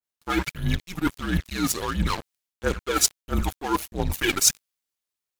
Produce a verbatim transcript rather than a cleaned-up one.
right? Even if their ideas are, you know, at best kind of a far-flung fantasy.